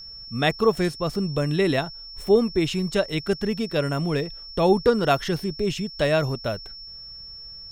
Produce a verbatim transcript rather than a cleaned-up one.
मॅक्रोफेजपासून बनलेल्या फोम पेशींच्या एकत्रिकीकरणामुळे टॉउटन राक्षसी पेशी तयार होतात.